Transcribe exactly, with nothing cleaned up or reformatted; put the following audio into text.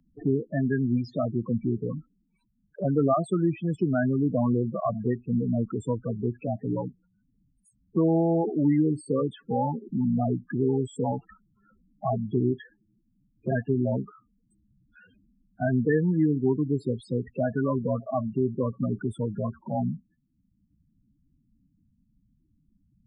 Okay, and then restart your computer. And the last solution is to manually download the update from the Microsoft Update Catalog. So we will search for Microsoft Update Catalog, and then we will go to this website catalog dot update dot microsoft dot com.